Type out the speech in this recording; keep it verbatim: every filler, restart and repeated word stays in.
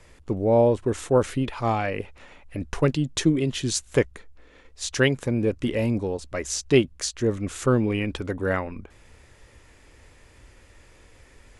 The walls were four feet high and twenty-two inches thick, strengthened at the angles by stakes driven firmly into the ground.